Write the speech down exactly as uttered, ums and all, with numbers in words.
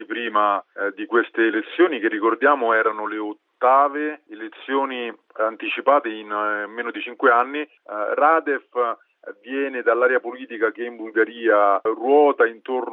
prima eh, di queste elezioni, che ricordiamo erano le ottave elezioni anticipate in eh, meno di cinque anni. Eh, Radev viene dall'area politica che in Bulgaria ruota intorno